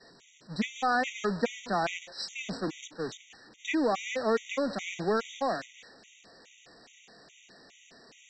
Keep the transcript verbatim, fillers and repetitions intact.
Do I or don't I stand for my person? Do I or don't I work hard?